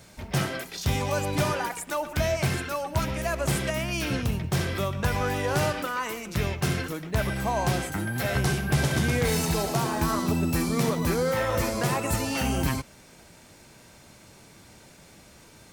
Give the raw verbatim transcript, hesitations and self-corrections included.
She was pure like snowflakes, no one could ever stain. The memory of my angel could never cause me pain. Years go by, I'm looking through a girly magazine.